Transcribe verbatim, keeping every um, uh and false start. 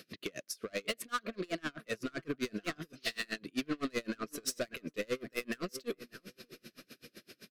gets, right? It's not going to be enough. It's not going to be enough. Yeah. And even when they announced the second day, they announced it